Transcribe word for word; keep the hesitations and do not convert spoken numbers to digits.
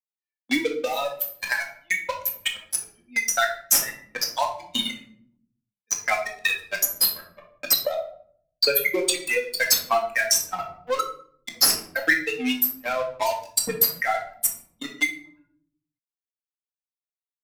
We would love to have you welcome join us and do the exact same, because all you need is a copy of Daily Text on the smartphone as well. So if you go to daily text podcast dot org, you will see everything you need to know, all the tips and guidelines.